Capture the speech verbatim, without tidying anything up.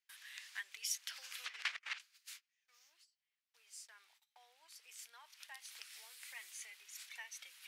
And this totally shoes with some holes. It's not plastic. One friend said it's plastic.